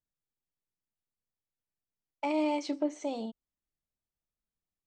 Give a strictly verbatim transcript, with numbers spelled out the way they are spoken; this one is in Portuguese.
É, tipo assim.